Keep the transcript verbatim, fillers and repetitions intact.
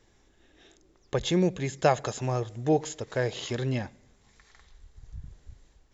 почему приставка smartbox такая херня